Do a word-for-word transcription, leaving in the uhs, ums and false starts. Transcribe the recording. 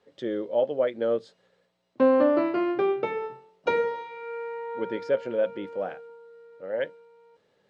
to all the white notes, with the exception of that B flat. All right?